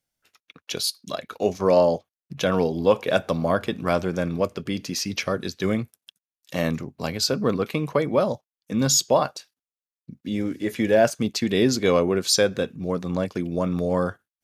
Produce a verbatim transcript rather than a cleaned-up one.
just like overall general look at the market rather than what the B T C chart is doing. And like I said, we're looking quite well in this spot. You, if you'd asked me two days ago, I would have said that more than likely one more